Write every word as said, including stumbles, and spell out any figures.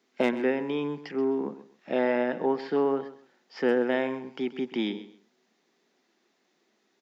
and learning through uh, also serendipity.